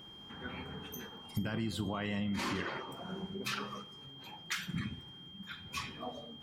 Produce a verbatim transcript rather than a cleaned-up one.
That is why I am here.